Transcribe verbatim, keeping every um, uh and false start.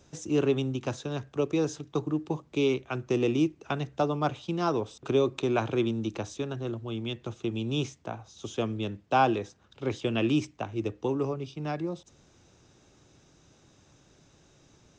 y reivindicaciones propias de ciertos grupos que ante la élite han estado marginados. Creo que las reivindicaciones de los movimientos feministas, socioambientales, regionalistas y de pueblos originarios